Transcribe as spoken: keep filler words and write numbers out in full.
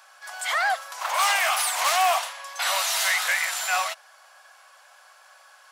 Fire! Your data is now